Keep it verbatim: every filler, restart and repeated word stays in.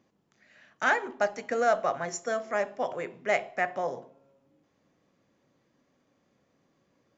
I'm particular about my stir fry pork with black pepper.